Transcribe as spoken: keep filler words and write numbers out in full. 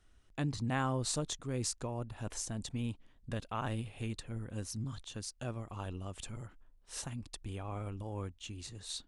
And now such grace God hath sent me, that I hate her as much as ever I loved her. Thanked be our Lord Jesus.